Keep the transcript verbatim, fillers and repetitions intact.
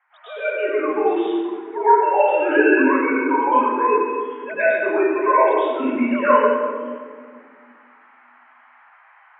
That's the way the problems need to be done.